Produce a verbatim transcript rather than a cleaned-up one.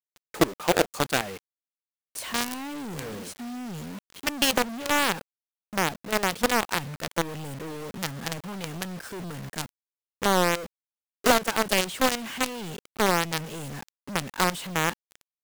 ถูกเข้าอกเข้าใจใช่ใช่มันดีตรงที่ว่าแบบเวลาที่เราอ่านการ์ตูนหรือดูหนังอะไรพวกนี้มันคือเหมือนกับเราเราจะเอาใจช่วยให้ตัวนางเอกอะเหมือนเอาชนะ